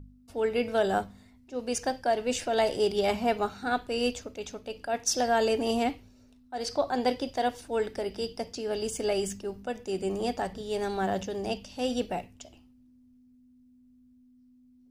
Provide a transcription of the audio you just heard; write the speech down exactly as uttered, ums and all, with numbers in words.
Folded वाला जो भी इसका कर्विश वाला एरिया है वहाँ पे छोटे छोटे कट्स लगा लेने हैं और इसको अंदर की तरफ फोल्ड करके कच्ची वाली सिलाई इसके ऊपर दे देनी है ताकि ये ना हमारा जो नेक है ये बैठ जाए।